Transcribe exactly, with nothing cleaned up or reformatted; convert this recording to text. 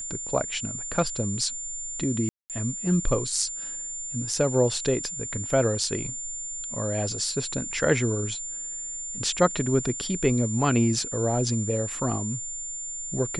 the collection of the customs, duty, and imposts in the several states of the Confederacy, or as assistant treasurers, instructed with the keeping of moneys arising therefrom, were